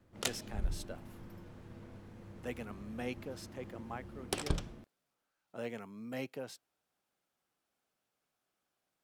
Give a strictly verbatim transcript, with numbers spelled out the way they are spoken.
this kind of stuff. They're going to make us take a microchip? Are they going to make us